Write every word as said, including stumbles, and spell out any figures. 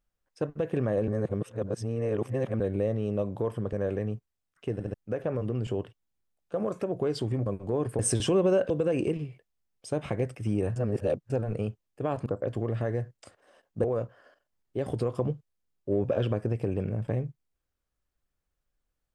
سباك الم- المهنه كان في بسيني، الأوفنية كان اعلاني، نجار في المكان الاعلاني كده. ده, ده كان من ضمن شغلي. كان مرتبه كويس وفيه نجار ف... بس الشغل بدا بدا يقل بسبب حاجات كتيره. مثلا مثلا ايه، تبعت مكافآت وكل حاجه، ده هو ياخد رقمه ومبقاش بعد كده يكلمنا، فاهم؟